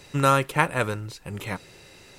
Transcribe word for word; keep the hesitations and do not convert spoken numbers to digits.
Alumni Kat Evans and Cam.